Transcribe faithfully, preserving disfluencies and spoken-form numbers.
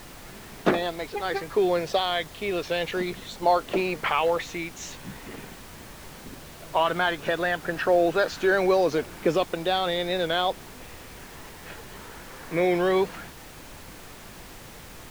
And it makes it nice and cool inside. Keyless entry, smart key, power seats, automatic headlamp controls. That steering wheel as it goes up and down and in and out. Moon roof.